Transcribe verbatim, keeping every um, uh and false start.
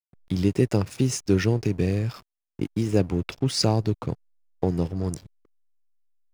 Il était un fils de Jean d'Hébert et Isabeau Troussart de Caen, en Normandie.